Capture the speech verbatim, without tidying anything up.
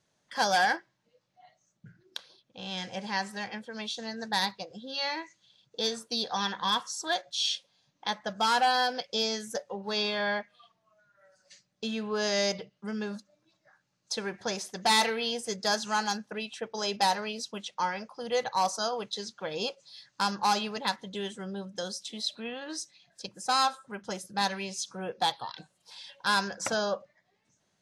color. And it has their information in the back. And here is the on-off switch. At the bottom is where you would remove to replace the batteries. It does run on three triple A batteries, which are included also, which is great. Um, all you would have to do is remove those two screws, take this off, replace the batteries, screw it back on. Um, so